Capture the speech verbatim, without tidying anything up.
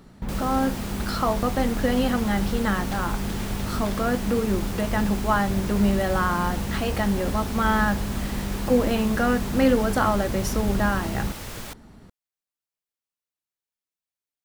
ก็เขาก็เป็นเพื่อนที่ทำงานที่นัดอ่ะเขาก็ดูอยู่ด้วยกันทุกวันดูมีเวลาให้กันเยอะมากๆกูเองก็ไม่รู้ว่าจะเอาอะไรไปสู้ได้อ่ะ